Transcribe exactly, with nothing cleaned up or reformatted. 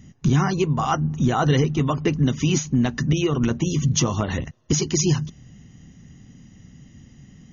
यहाँ ये बात याद रहे कि वक्त एक नफीस, नकदी और लतीफ जौहर है। इसे किसी